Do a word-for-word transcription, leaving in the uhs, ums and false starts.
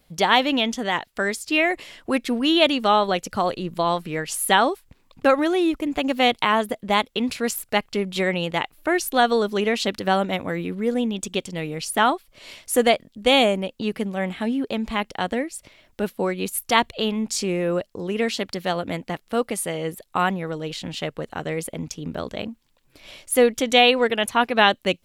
diving into that first year, which we at Evolve like to call Evolve Yourself. But really, you can think of it as that introspective journey, that first level of leadership development where you really need to get to know yourself so that then you can learn how you impact others before you step into leadership development that focuses on your relationship with others and team building. So today, we're going to talk about the